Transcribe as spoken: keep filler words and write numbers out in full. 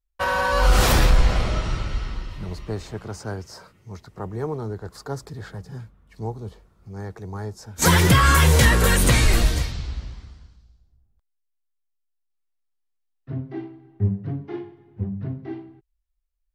Ну, спящая красавица. Может, и проблему надо, как в сказке, решать, а? Чмокнуть? Она и оклемается.